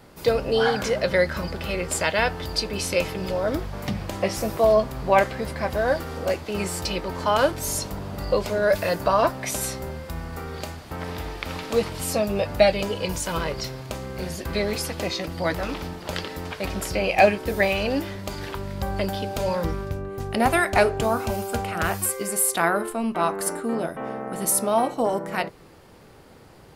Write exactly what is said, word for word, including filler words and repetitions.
Don't need a very complicated setup to be safe and warm. A simple waterproof cover like these tablecloths over a box with some bedding inside is very sufficient for them. They can stay out of the rain and keep warm. Another outdoor home for cats is a styrofoam box cooler with a small hole cut